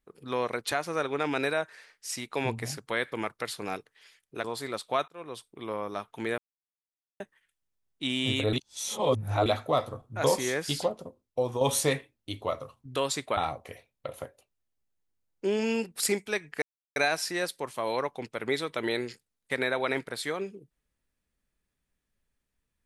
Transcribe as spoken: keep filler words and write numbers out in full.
lo rechazas de alguna manera, sí como que se puede tomar personal. Las dos y las cuatro, los, lo- la comida. Y Entre el son a las cuatro, así dos y es, cuatro o doce y cuatro. dos y cuatro. Ah, ok, perfecto. Un simple gra- gracias, por favor, o con permiso también genera buena impresión.